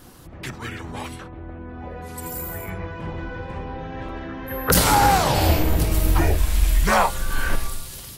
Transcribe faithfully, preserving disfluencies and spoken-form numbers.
Get ready to run. Go! Now!